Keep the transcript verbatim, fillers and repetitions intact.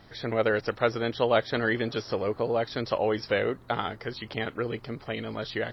whether it's a presidential election or even just a local election, to always vote, because uh, you can't really complain unless you actually